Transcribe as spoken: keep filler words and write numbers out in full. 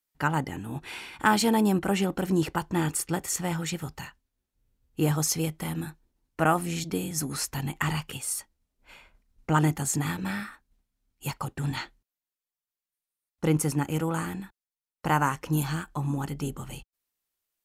Kaladanu, a že na něm prožil prvních patnáct let svého života. Jeho světem provždy zůstane Arrakis. Planeta známá jako Duna. Princezna Irulan, pravá kniha o Muad'Dibovi.